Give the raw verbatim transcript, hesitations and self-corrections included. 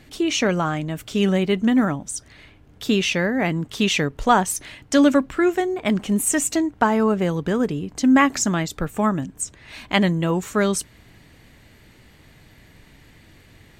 Keyshre line of chelated minerals. Keyshre and Keyshre Plus deliver proven and consistent bioavailability to maximize performance, and a no-frills